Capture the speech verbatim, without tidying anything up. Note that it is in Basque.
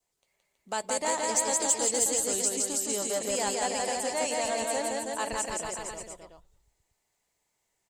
Batera, estatus bereziko instituzio berria aldarrikatzera iragartzen arrastero.